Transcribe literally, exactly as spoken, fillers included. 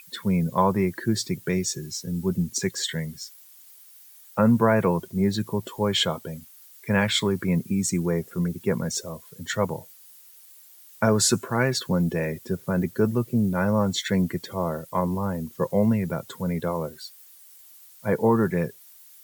between all the acoustic basses and wooden six-strings. Unbridled musical toy shopping can actually be an easy way for me to get myself in trouble. I was surprised one day to find a good-looking nylon string guitar online for only about twenty dollars. I ordered it,